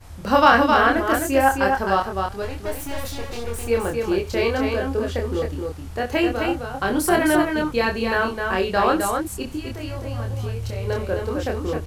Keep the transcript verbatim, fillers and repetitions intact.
भवान् मानकस्य अथवा त्वरितस्य शिपिङ्गस्य मध्ये चयनं कर्तुं शक्नोति। तथैव अनुसरणम् इत्यादीनां ऐड-ऑन्स् इत्येतयोः मध्ये चयनं कर्तुं शक्नोति।